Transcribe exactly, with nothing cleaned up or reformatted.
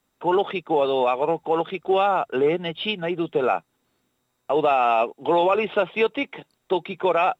ekologikoa edo agroekologikoa lehen etxi nahi dutela. Hau da, globalizaziotik tokikora